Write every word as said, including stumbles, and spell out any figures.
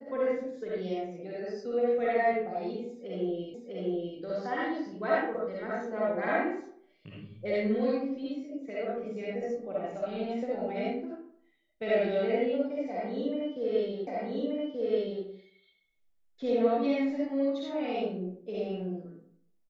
por esa experiencia. Yo estuve fuera del país eh, dos años, igual por temas laborales. Es muy difícil, sé lo que siente su corazón en ese momento, pero yo le digo que se anime, que se anime, que, que no piense mucho en, en,